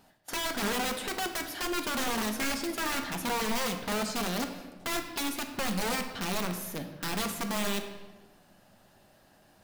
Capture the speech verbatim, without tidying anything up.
서울강남의 최고급 산후조리원에서 신생아 다섯 명이 동시에 코알피 세포 유입 바이러스 아르에스브이